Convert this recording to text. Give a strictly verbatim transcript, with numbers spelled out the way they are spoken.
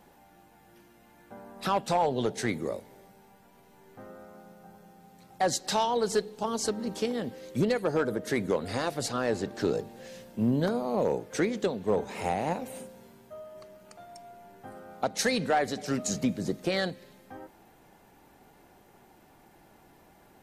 How tall will a tree grow? As tall as it possibly can. You never heard of a tree growing half as high as it could. No, trees don't grow half. A tree drives its roots as deep as it can.